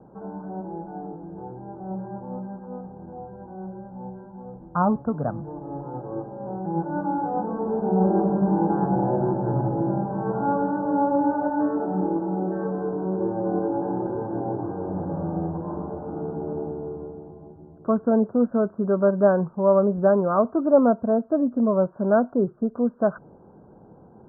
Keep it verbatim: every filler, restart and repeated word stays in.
Autogram. Poštovani slušalci, dobar dan. U ovom izdanju Autograma predstavit ćemo vas sonate iz ciklusa